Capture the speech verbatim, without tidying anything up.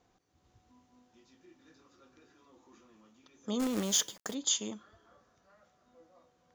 мимимишки кричи